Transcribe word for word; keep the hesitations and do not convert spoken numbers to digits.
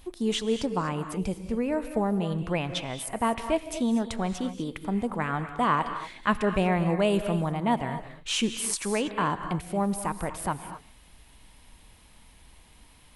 usually divides into three or four main branches about fifteen or twenty feet from the ground that, after bearing away from one another, shoot straight up and form separate summits.